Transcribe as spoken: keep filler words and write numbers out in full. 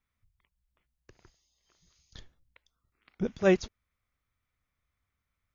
Put plates